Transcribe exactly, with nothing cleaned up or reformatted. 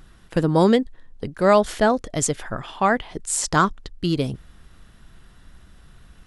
For the moment, the girl felt as if her heart had stopped beating.